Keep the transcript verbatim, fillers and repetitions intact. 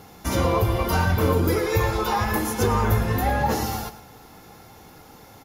So like a wheel that's turning.